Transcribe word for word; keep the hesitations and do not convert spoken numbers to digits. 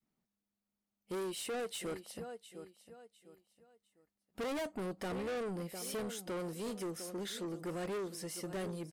И еще о черте. Приятно утомленный всем, что он видел, слышал и говорил в заседании